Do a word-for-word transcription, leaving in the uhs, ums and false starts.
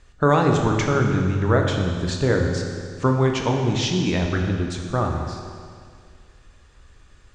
Her eyes were turned in the direction of the stairs, from which only she apprehended surprise.